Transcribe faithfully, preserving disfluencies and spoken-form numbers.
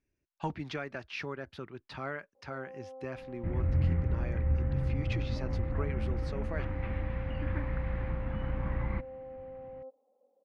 Hope you enjoyed that short episode with Tara. Tara is definitely one to keep an eye on in the future. She's had some great results so far.